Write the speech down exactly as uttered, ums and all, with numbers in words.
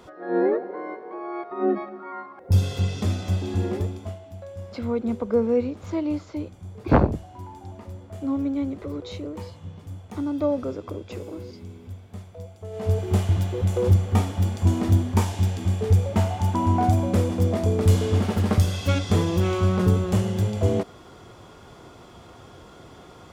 Сегодня поговорить с Алисой, но у меня не получилось. Она долго закручивалась.